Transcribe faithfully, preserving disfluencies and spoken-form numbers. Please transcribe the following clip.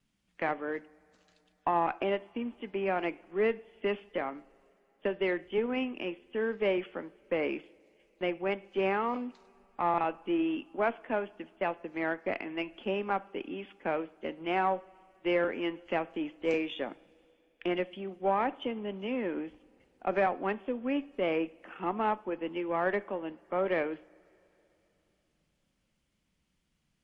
discovered, uh, and it seems to be on a grid system. So they're doing a survey from space. They went down uh, the west coast of South America and then came up the east coast, and now they're in Southeast Asia. And if you watch in the news, about once a week they come up with a new article and photos